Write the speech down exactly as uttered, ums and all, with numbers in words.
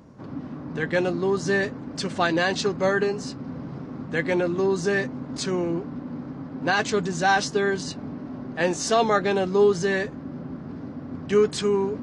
They're going to lose it to financial burdens. They're going to lose it to natural disasters. And some are going to lose it due to